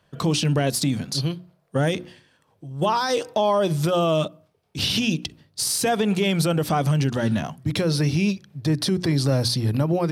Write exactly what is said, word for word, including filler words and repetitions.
coaching Brad Stevens, mm-hmm. right? Why are the Heat seven games under five hundred right now? Because the Heat did two things last year. Number one,